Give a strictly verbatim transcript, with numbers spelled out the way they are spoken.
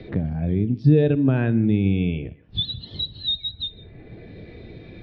Karin Germani.